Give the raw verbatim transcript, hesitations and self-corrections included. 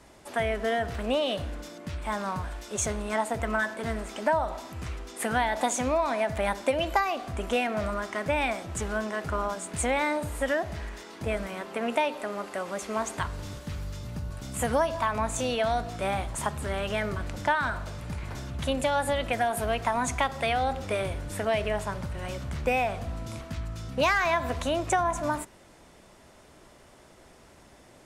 というグループにあの一緒にやらせてもらってるんですけど、すごい私もやっぱやってみたいってゲームの中で自分がこう出演するっていうのをやってみたいと思って応募しました。すごい楽しいよって撮影現場とか緊張はするけどすごい楽しかったよってすごいりょうさんとかが言ってて、いやーやっぱ緊張はします。